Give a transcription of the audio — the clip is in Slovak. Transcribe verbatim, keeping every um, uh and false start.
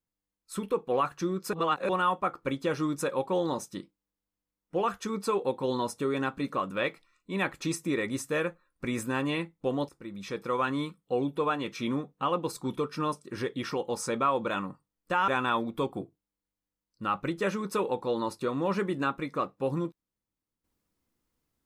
Sú to poľahčujúce, alebo naopak priťažujúce okolnosti. Poľahčujúcou okolnosťou je napríklad vek, inak čistý register, priznanie, pomoc pri vyšetrovaní, oľutovanie činu alebo skutočnosť, že išlo o sebaobranu. Tá obrana útoku. No a priťažujúcou okolnosťou môže byť napríklad pohnutý